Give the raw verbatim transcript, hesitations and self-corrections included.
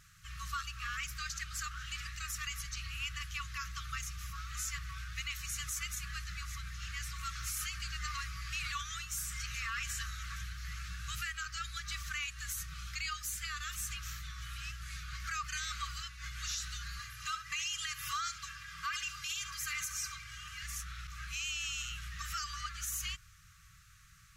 No Vale Gás, nós temos a política de transferência de renda, que é o cartão Mais Infância, beneficiando cento e cinquenta mil famílias, no valor de cento e oitenta e dois milhões de reais ano. O governador Elmano de Freitas criou o Ceará Sem Fome, um programa robusto, também levando alimentos a essas famílias, e no valor de cento